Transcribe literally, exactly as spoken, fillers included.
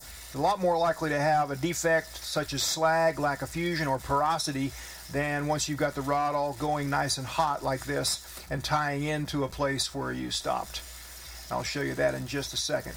a lot more likely to have a defect such as slag, lack of fusion, or porosity than once you've got the rod all going nice and hot like this and tying into a place where you stopped. I'll show you that in just a second.